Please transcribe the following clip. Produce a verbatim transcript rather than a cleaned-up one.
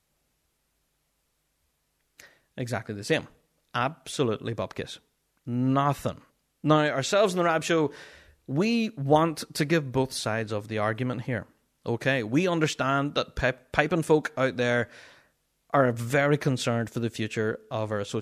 Exactly the same. Absolutely bupkis. Nothing. Now, ourselves in the Rab Show, we want to give both sides of the argument here. Okay? We understand that pip- piping folk out there are very concerned for the future of our association.